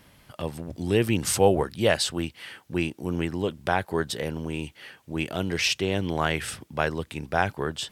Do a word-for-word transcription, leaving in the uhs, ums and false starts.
of living forward. Yes, we we when we look backwards and we we understand life by looking backwards,